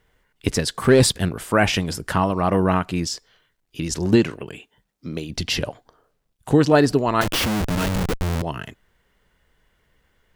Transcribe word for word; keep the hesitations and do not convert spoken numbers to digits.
It's as crisp and refreshing as the Colorado Rockies. It is literally made to chill. Coors Light is the one I choose when I can get wine.